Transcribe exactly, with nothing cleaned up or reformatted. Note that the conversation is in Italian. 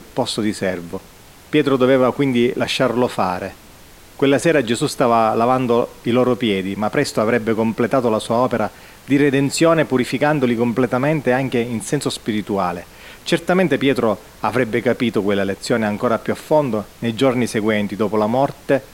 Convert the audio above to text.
posto di servo. Pietro doveva quindi lasciarlo fare. Quella sera Gesù stava lavando i loro piedi, ma presto avrebbe completato la sua opera di redenzione purificandoli completamente anche in senso spirituale. Certamente Pietro avrebbe capito quella lezione ancora più a fondo nei giorni seguenti, dopo la morte